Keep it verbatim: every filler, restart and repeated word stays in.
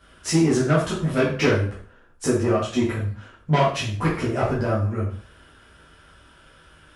"Tea is enough to provoke Job," said the Archdeacon, marching quickly up and down the room.